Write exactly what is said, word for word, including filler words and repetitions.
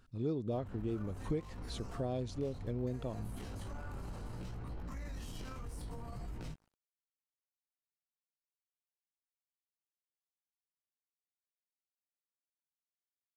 The little doctor gave him a quick, surprised look and went on.